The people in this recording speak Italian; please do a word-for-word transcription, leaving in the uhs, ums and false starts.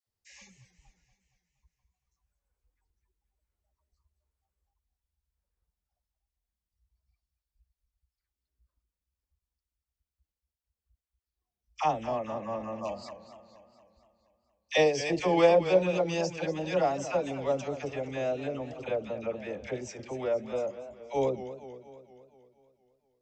Ah, no, no, no, no, no. Eh, sito web nella mia estrema ignoranza, linguaggio H T M L non potrebbe andar bene per il sito web o